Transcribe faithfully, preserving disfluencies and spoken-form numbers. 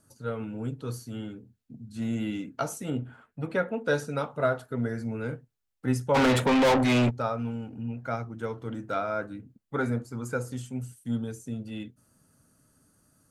Mostra muito assim de assim do que acontece na prática mesmo, né? Principalmente quando alguém está num, num cargo de autoridade. Por exemplo, se você assiste um filme assim de